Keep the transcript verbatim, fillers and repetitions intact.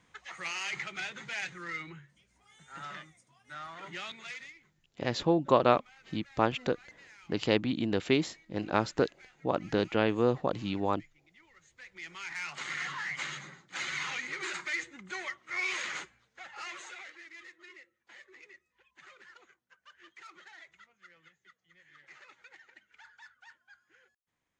Cry, come out of the bathroom. Um, no. Young lady? As Ho got up, he punched the cabbie in the face and asked what the driver what he wanted. You will respect me in my house. Oh, you hit me in the face in the door. I'm sorry, baby. I didn't mean it. I didn't mean it. Come back.